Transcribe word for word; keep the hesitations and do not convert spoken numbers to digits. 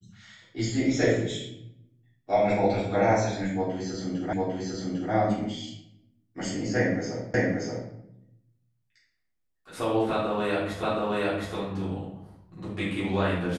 Isso, isso é fixe. Dá umas voltas do caraças, tem uns plot twists assim muito grandes, plot twists assim muito grandes, mas, mas sim, isso é engraçado. É engraçado. Só voltando ali à questão, ali à questão do, do Peaky Blinders.